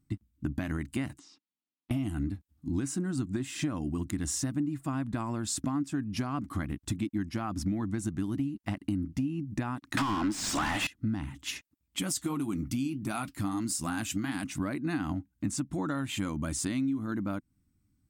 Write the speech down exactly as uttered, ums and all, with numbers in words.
the better it gets. And listeners of this show will get a seventy-five dollars sponsored job credit to get your jobs more visibility at Indeed.com slash match. Just go to Indeed.com slash match right now and support our show by saying you heard about